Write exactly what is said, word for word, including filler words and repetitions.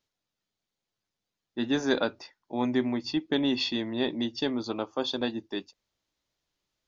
Yagize ati “Ubu ndi mu ikipe nishimye, ni icyemezo nafashe ntagitekereje.